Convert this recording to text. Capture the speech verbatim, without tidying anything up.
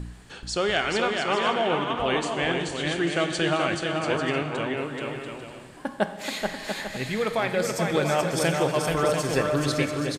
So yeah, I mean, so, I'm, yeah, I'm, I'm all over the place, man. Just, just reach out and say hi. Say hi. Or, you know, don't, don't, don't. And if you want to find us simple enough, the central hub for us is at Bruce